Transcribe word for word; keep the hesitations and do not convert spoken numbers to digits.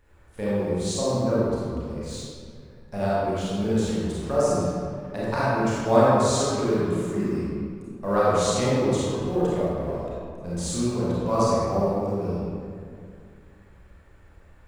There was some note in the place, at which the ministry was present, and at which wine was circulated freely. A rather scandalous report got abroad, and soon went buzzing all over the mill.